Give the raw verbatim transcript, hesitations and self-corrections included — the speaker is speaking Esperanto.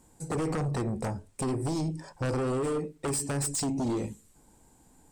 tre kontenta, ke vi ree estas ĉi tie.